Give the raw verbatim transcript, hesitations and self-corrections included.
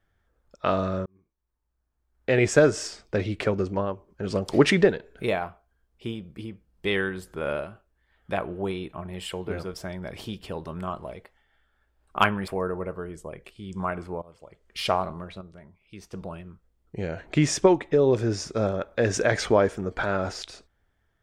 Um, and he says that he killed his mom and his uncle, which he didn't. Yeah, he he bears the that weight on his shoulders yeah. of saying that he killed him, not like I'm responsible for it or whatever. He's like, he might as well have like shot him or something. He's to blame. Yeah, he spoke ill of his uh, his ex-wife in the past.